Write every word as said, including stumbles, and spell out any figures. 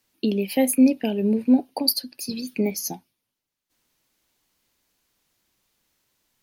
Il est fasciné par le mouvement constructiviste naissant.